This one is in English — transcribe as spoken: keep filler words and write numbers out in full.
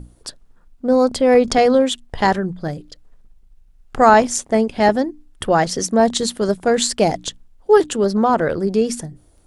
Military tailor's pattern plate. Price, thank heaven, twice as much as for the first sketch, which was moderately decent.